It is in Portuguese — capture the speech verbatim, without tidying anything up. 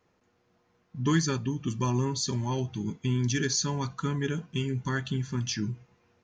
Dois adultos balançam alto em direção à câmera em um parque infantil.